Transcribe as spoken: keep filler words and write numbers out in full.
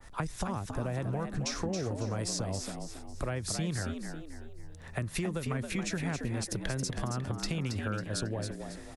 I thought that I had more control over myself, but I have seen her, and feel that my future happiness depends upon obtaining her as a wife.